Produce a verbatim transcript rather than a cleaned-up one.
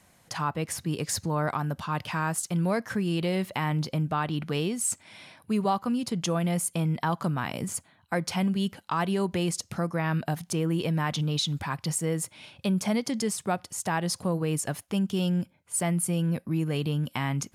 topics we explore on the podcast in more creative and embodied ways, we welcome you to join us in Alchemize, our ten-week audio-based program of daily imagination practices intended to disrupt status quo ways of thinking, sensing, relating, and